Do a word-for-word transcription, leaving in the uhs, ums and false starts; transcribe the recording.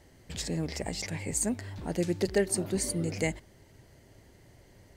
ажиллагаа хийсэн. Одоо бид нар зөвлөсөн нэлээ